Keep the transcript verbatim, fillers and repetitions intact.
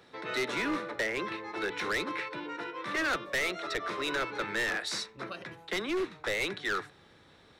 Did you bank the drink? Get a bank to clean up the mess. What? Can you bank your